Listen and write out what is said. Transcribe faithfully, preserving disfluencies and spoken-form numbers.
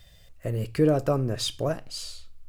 and he could have done the splits.